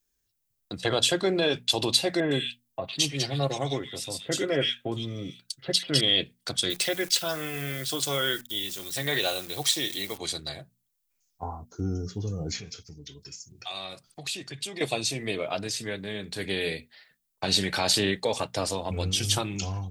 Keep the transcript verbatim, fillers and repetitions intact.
제가 최근에, 저도 책을 아, 취미 중에 하나로 하고 있어서, 최근에 본 책 중에 갑자기 테드창 소설이 좀 생각이 나는데, 혹시 읽어보셨나요? 아, 그 소설은 아직 찾아보지 못했습니다. 아, 혹시 그쪽에 관심이 많으시면은 되게 관심이 가실 것 같아서 한번 음, 추천드리고 아,